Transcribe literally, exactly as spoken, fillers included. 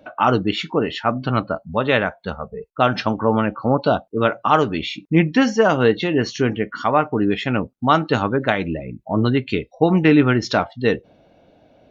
আরো বেশি করে সাবধানতা বজায় রাখতে হবে, কারণ সংক্রমণের ক্ষমতা এবার আরো বেশি। নির্দেশ দেওয়া হয়েছে রেস্টুরেন্টের খাবার পরিবেশনেও মানতে হবে গাইডলাইন। অন্যদিকে হোম ডেলিভারি স্টাফদের